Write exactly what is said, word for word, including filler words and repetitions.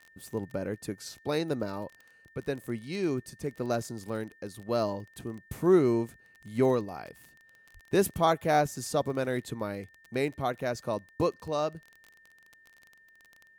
a little better, to explain them out, but then for you to take the lessons learned as well to improve your life. This podcast is supplementary to my main podcast called Book Club.